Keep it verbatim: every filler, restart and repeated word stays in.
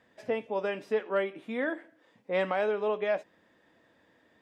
tank will then sit right here, and my other little gas